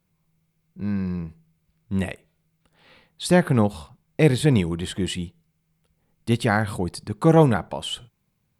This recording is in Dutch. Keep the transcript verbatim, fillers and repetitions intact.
Mm, nee. Sterker nog, er is een nieuwe discussie. Dit jaar gooit de coronapas